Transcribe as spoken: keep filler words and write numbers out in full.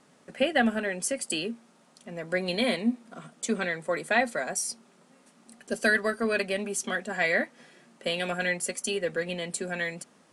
We pay them one hundred sixty, and they're bringing in two hundred forty-five for us. The third worker would again be smart to hire, paying them one hundred sixty, they're bringing in two hundred.